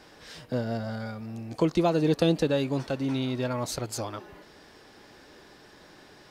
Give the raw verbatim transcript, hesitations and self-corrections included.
eh, coltivata direttamente dai contadini della nostra zona.